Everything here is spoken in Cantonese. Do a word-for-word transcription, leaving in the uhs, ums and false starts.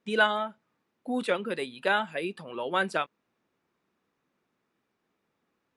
啲啦，姑丈佢哋而家喺銅鑼灣站